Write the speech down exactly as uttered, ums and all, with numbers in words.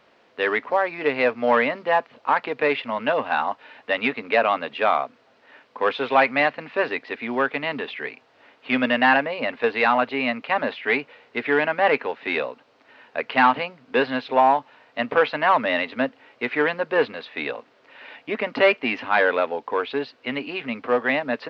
They require you to have more in-depth occupational know-how than you can get on the job. Courses like math and physics if you work in industry, human anatomy and physiology and chemistry if you're in a medical field, accounting, business law, and personnel management if you're in the business field. You can take these higher-level courses in the evening program at